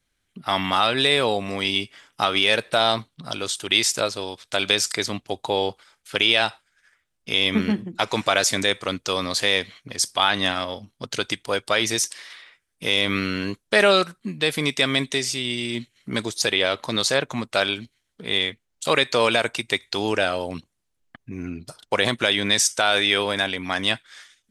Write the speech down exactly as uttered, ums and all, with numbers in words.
amable o muy abierta a los turistas o tal vez que es un poco fría em, a comparación de de pronto, no sé, España o otro tipo de países. Em, pero definitivamente sí me gustaría conocer como tal, eh, sobre todo la arquitectura o, mm, por ejemplo, hay un estadio en Alemania